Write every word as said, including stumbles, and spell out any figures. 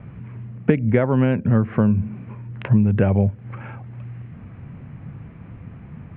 big government or from from the devil.